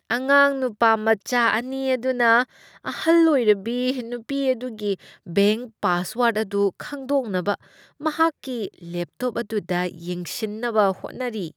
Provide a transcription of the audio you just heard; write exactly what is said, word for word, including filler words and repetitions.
ꯑꯉꯥꯡ ꯅꯨꯄꯥꯃꯆꯥ ꯑꯅꯤ ꯑꯗꯨꯅ ꯑꯍꯜ ꯑꯣꯏꯔꯕꯤ ꯅꯨꯄꯤ ꯑꯗꯨꯒꯤ ꯕꯦꯡꯛ ꯄꯥꯁꯋꯔ꯭ꯗ ꯑꯗꯨ ꯈꯪꯗꯣꯛꯅꯕ ꯃꯍꯥꯛꯀꯤ ꯂꯦꯞꯇꯣꯞ ꯑꯗꯨꯗ ꯌꯦꯡꯁꯤꯟꯅꯕ ꯍꯣꯠꯅꯔꯤ꯫